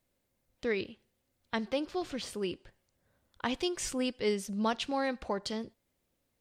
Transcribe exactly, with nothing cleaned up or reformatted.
Three, I'm thankful for sleep. I think sleep is much more important